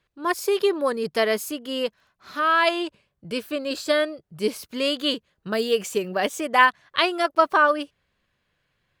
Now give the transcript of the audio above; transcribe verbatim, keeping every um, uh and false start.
ꯃꯁꯤꯒꯤ ꯃꯣꯅꯤꯇꯔ ꯑꯁꯤꯒꯤ ꯍꯥꯏ ꯗꯦꯐꯤꯅꯤꯁꯟ ꯗꯤꯁꯄ꯭ꯂꯦꯒꯤ ꯃꯌꯦꯛ ꯁꯦꯡꯕ ꯑꯁꯤꯗ ꯑꯩ ꯉꯛꯄ ꯐꯥꯎꯏ꯫